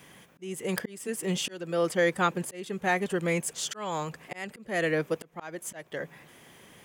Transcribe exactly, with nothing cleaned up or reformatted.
These increases ensure the military compensation package remains strong and competitive with the private sector.